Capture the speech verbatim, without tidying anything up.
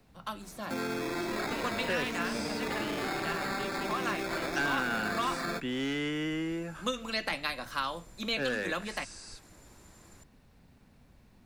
เอาอีสัตว์ทุกคนไม่ได้นะเพราะอะไรเพราะมึงมึงเลยแต่งงานกับเขาอีเมย์ก็อยู่แล้วมึงจะแต่ง